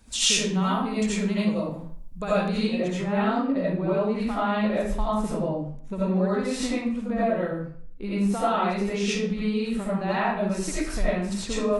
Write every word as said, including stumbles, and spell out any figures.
should not intermingle, but be as round and well-defined as possible. The more distinct, the better. In size, they should be from that of a sixpence to a